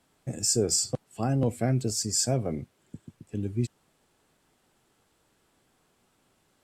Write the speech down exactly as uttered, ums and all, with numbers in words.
Is this Final Fantasy seven television